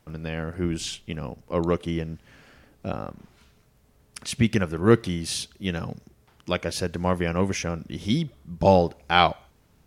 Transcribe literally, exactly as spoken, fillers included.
in there who's, you know, a rookie. And um, speaking of the rookies, you know, like I said, DeMarvion Overshown, he balled out